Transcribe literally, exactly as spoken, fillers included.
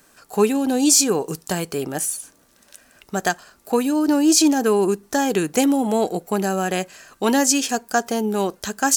雇用の維持を訴えています。また、雇用の維持などを訴えるデモも行われ、同じ百貨店の高